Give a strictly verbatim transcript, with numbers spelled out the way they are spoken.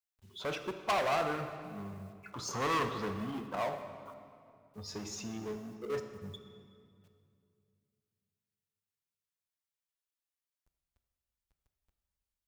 Só escuto falar, né? Tipo Santos ali e tal. Não sei se é interessante.